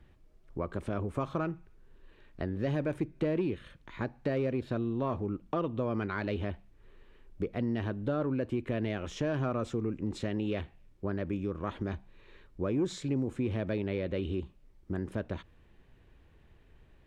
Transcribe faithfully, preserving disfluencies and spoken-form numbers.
وكفاه فخرا أن ذهب في التاريخ حتى يرث الله الأرض ومن عليها بأنها الدار التي كان يغشاها رسول الإنسانية ونبي الرحمة، ويسلم فيها بين يديه من فتح